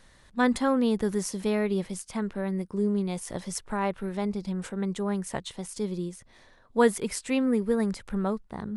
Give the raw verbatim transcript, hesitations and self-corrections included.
Montoni, though the severity of his temper and the gloominess of his pride prevented him from enjoying such festivities, was extremely willing to promote them.